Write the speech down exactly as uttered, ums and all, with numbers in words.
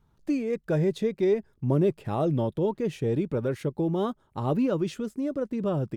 વ્યક્તિ એક કહે છે કે, મને ખ્યાલ નહોતો કે શેરી પ્રદર્શકોમાં આવી અવિશ્વસનીય પ્રતિભા હતી.